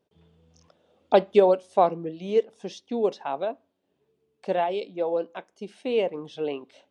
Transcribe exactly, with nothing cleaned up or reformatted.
As jo it formulier ferstjoerd hawwe, krije jo in aktivearringslink.